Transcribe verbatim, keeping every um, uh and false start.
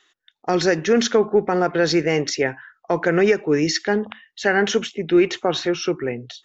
Els adjunts que ocupen la presidència o que no hi acudisquen seran substituïts pels seus suplents.